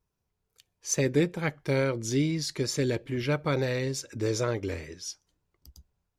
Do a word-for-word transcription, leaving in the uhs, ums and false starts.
Ses détracteurs disent que c'est la plus japonaise des anglaises.